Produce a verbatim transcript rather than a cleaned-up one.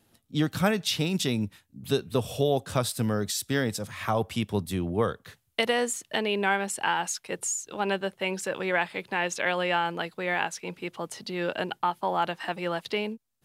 you're kind of changing the, the whole customer experience of how people do work. It is an enormous ask. It's one of the things that we recognized early on, like we are asking people to do an awful lot of heavy lifting.